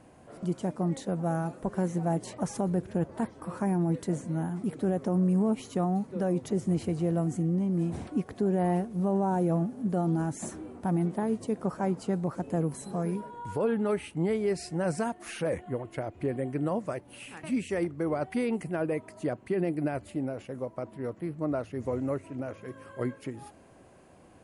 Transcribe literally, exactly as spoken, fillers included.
Dzieciakom trzeba pokazywać osoby, które tak kochają ojczyznę i które tą miłością do ojczyzny się dzielą z innymi i które wołają do nas: pamiętajcie, kochajcie bohaterów swoich. Wolność nie jest na zawsze, ją trzeba pielęgnować. Dzisiaj była piękna lekcja pielęgnacji naszego patriotyzmu, naszej wolności, naszej ojczyzny.